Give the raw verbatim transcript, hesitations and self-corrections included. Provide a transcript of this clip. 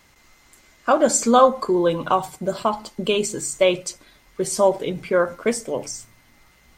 How does slow cooling of the hot gaseous state result in pure crystals?